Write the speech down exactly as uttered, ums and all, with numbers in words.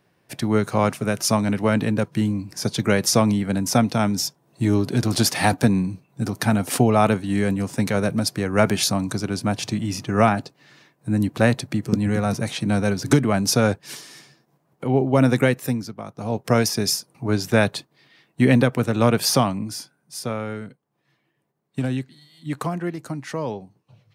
to work hard for that song and it won't end up being such a great song even. And sometimes you'll it'll just happen. It'll kind of fall out of you and you'll think, oh, that must be a rubbish song because it was much too easy to write. And then you play it to people and you realize, actually, no, that was a good one. So one of the great things about the whole process was that you end up with a lot of songs. So, you know, you you can't really control